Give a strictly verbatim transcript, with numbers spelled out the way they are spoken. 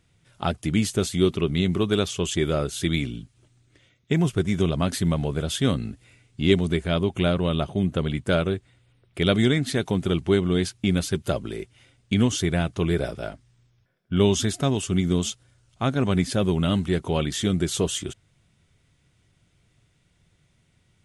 activistas y otros miembros de la sociedad civil. Hemos pedido la máxima moderación y hemos dejado claro a la Junta Militar que la violencia contra el pueblo es inaceptable y no será tolerada. Los Estados Unidos ha galvanizado una amplia coalición de socios